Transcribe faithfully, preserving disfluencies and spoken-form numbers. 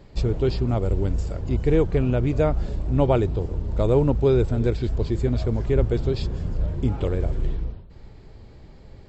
Sobre todo es una vergüenza y creo que en la vida no vale todo. Cada uno puede defender sus posiciones como quiera, pero esto es intolerable.